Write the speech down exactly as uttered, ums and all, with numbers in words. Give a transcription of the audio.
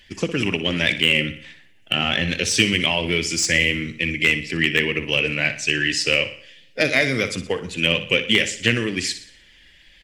the Clippers would have won that game. Uh, and assuming all goes the same in the game three, they would have led in that series. So I think that's important to note. But yes, generally,